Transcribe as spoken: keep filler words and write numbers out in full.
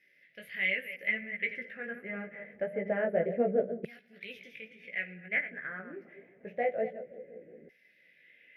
Das heißt, ähm, richtig toll, dass ihr, dass ihr da seid. Ich hoffe, ihr habt einen richtig, richtig ähm, netten Abend. Bestellt euch